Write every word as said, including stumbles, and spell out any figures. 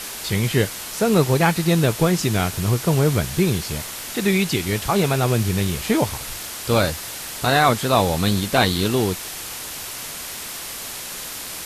形势，三个国家之间的关系呢可能会更为稳定一些，这对于解决朝鲜半岛问题呢也是有好处。对，大家要知道我们一带一路